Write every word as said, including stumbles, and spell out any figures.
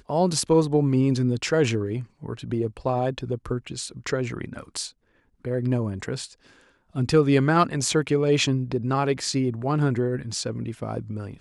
All disposable means in the Treasury were to be applied to the purchase of Treasury notes, bearing no interest, until the amount in circulation did not exceed one hundred seventy-five million